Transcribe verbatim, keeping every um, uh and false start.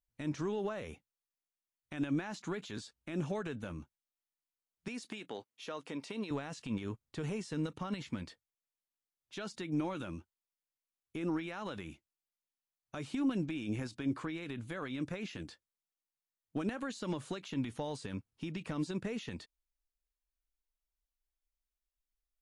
and drew away, and amassed riches, and hoarded them. These people shall continue asking you to hasten the punishment. Just ignore them. In reality, a human being has been created very impatient. Whenever some affliction befalls him, he becomes impatient.